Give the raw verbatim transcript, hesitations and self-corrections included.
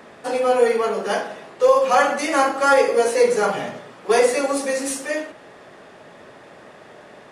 शनिवार रविवार होता है, तो हर दिन आपका वैसे एग्जाम है, वैसे उस बेसिस पे